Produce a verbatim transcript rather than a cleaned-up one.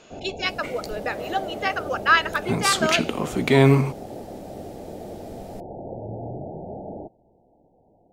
พี่แจ้งตำรวจเลยแบบนี้เรื่องนี้แจ้งตำรวจได้นะคะพี่แจ้งเลย